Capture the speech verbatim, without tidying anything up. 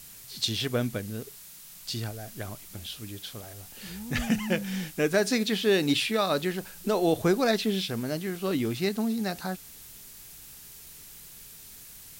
几十本本子记下来，然后一本书就出来了。嗯、那在这个就是你需要，就是那我回过来就是什么呢？就是说有些东西呢，它